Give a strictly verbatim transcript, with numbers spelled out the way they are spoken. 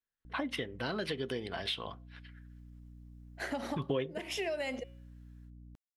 太简单了，这个对你来说，我那是有点简